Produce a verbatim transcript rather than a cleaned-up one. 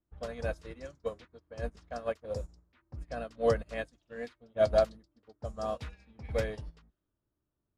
playing in that stadium, but with the fans, it's kind of like a, it's kind of more enhanced experience when you have that many people come out and see you play.